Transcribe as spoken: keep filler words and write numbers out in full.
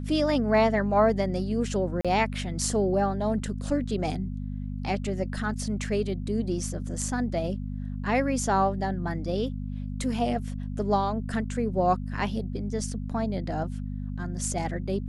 feeling rather more than the usual reaction so well known to clergymen after the concentrated duties of the Sunday, I resolved on Monday to have the long country walk I had been disappointed of on the Saturday